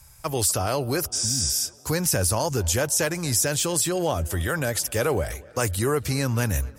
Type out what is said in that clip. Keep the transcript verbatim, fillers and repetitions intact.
Travel style with Quince. Quince has all the jet-setting essentials you'll want for your next getaway, like European linen,